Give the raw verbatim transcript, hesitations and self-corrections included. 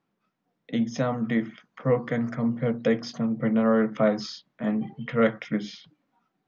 ExamDiff Pro can compare text and binary files and directories.